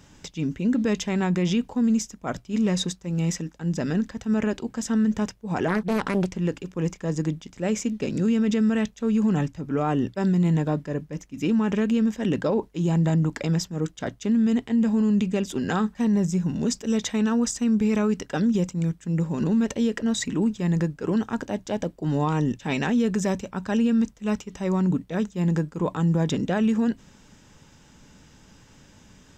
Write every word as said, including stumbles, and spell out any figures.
ጂንፒንግ በቻይና ገዢ ኮሚኒስት ፓርቲ ለሶስተኛ የስልጣን ዘመን ከተመረጡ ከሳምንታት በኋላ በአንድ ትልቅ የፖለቲካ ዝግጅት ላይ ሲገኙ የመጀመሪያቸው ይሆናል ተብሏል። በመነጋገርበት ጊዜ ማድረግ የምፈልገው እያንዳንዱ ቀይ መስመሮቻችን ምን እንደሆኑ እንዲገልጹና ከነዚህም ውስጥ ለቻይና ወሳኝ ብሔራዊ ጥቅም የትኞቹ እንደሆኑ መጠየቅ ነው ሲሉ የንግግሩን አቅጣጫ ጠቁመዋል። ቻይና የግዛት አካል የምትላት የታይዋን ጉዳይ የንግግሩ አንዱ አጀንዳ ሊሆን